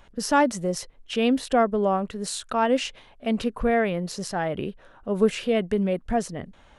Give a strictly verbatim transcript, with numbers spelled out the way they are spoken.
Besides this, James Starr belonged to the Scottish Antiquarian Society, of which he had been made president.